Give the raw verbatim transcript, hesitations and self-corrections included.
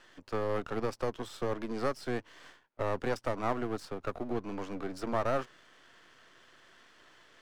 Это когда статус организации приостанавливается, как угодно можно говорить, замораживается.